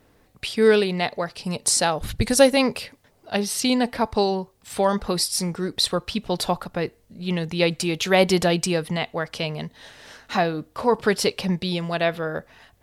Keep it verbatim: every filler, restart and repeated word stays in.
purely networking itself? Because I think I've seen a couple forum posts and groups where people talk about, you know, the idea, dreaded idea of networking and how corporate it can be and whatever.